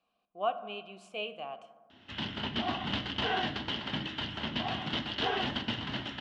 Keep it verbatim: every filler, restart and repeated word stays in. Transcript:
What made you say that?